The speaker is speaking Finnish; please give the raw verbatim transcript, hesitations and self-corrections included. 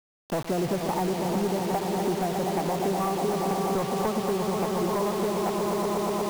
Sosiaalisessa älykäsyydestä, sisäisestä motivaatiosta, tuosta positiivisesta psykologiasta,